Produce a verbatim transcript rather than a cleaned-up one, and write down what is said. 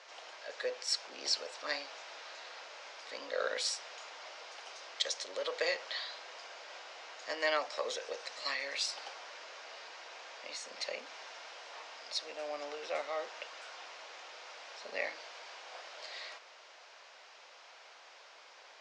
a good squeeze with my fingers, just a little bit, and then I'll close it with the pliers, nice and tight, so we don't want to lose our heart. So there.